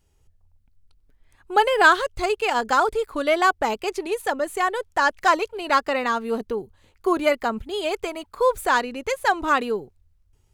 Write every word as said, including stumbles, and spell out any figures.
મને રાહત થઈ કે અગાઉથી ખુલેલા પેકેજની સમસ્યાનું તાત્કાલિક નિરાકરણ આવ્યું હતું. કુરિયર કંપનીએ તેને ખૂબ સારી રીતે સંભાળ્યું.